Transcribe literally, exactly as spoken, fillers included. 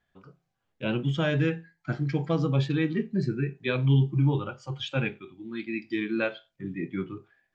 Yani bu sayede takım çok fazla başarı elde etmese de bir Anadolu kulübü olarak satışlar yapıyordu. Bununla ilgili gelirler elde ediyordu.